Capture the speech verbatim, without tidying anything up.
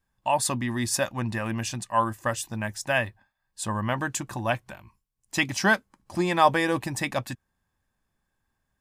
also be reset when daily missions are refreshed the next day, so remember to collect them. Take a trip. Klee and Albedo can take up to